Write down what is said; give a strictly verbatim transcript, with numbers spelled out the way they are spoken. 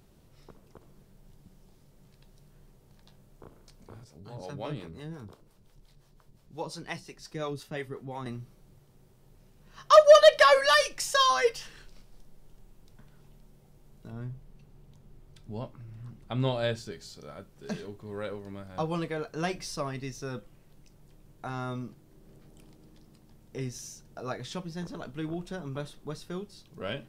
That's a lot of wine. Yeah. What's an Essex girl's favourite wine? I want to go Lakeside! No. What? I'm not Essex. So I, it'll go right over my head. I want to go... Lakeside is a... Um... Is like a shopping centre, like Blue Water and West, Westfields. Right.